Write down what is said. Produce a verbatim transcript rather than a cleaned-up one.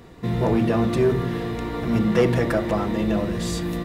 What we don't do, I mean, they pick up on, they notice.